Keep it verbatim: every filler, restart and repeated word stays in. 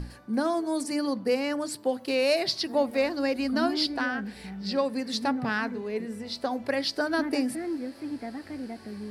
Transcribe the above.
Não nos iludemos, porque este governo ele não está de ouvidos tapados. Eles estão prestando atenção.